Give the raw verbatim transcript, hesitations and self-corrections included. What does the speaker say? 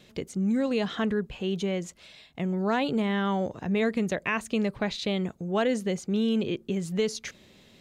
It's nearly one hundred pages. And right now, Americans are asking the question, what does this mean? Is this true?